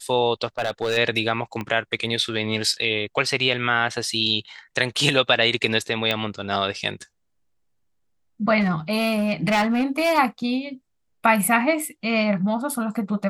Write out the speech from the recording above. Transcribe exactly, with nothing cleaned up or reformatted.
fotos, para poder, digamos, comprar pequeños souvenirs, eh, ¿cuál sería el más así tranquilo para ir que no esté muy amontonado de gente? Bueno, eh, realmente aquí paisajes eh, hermosos son los que tú te